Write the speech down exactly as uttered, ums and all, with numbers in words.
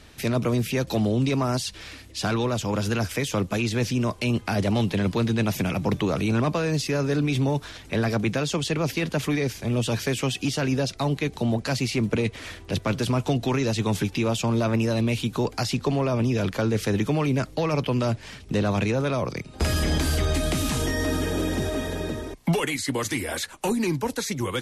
en la provincia como un día más, salvo las obras del acceso al país vecino en Ayamonte, en el puente internacional a Portugal. Y en el mapa de densidad del mismo, en la capital se observa cierta fluidez en los accesos y salidas, aunque como casi siempre las partes más concurridas y conflictivas son la Avenida de México, así como la Avenida Alcalde Federico Molina o la Rotonda de la Barriada de la Orden. Buenísimos días. Hoy no importa si llueve.